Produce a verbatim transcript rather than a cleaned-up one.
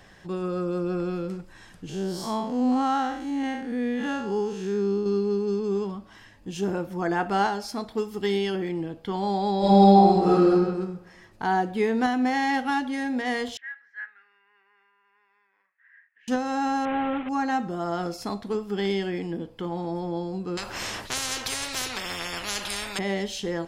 Je s'envoie une beau jour, je vois là-bas s'entr'ouvrir une tombe. Adieu ma mère, adieu mes chers amours. Je vois là-bas s'entr'ouvrir une tombe. Adieu ma mère, adieu mes chers